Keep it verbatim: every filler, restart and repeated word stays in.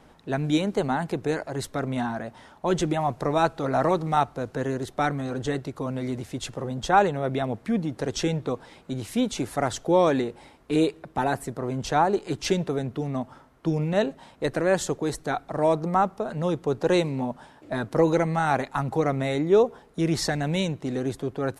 l'ambiente ma anche per risparmiare. Oggi abbiamo approvato la roadmap per il risparmio energetico negli edifici provinciali. Noi abbiamo più di trecento edifici fra scuole e palazzi provinciali e centoventuno tunnel, e attraverso questa roadmap noi potremmo eh, programmare ancora meglio i risanamenti, le ristrutturazioni